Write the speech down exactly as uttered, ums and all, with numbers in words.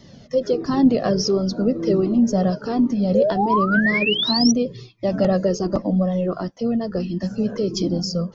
tege kandi azonzwe bitewe n'inzara kandi yari amerewe nabi kandi yagaragazaga umunaniro atewe n'agahinda k'ibitekerezo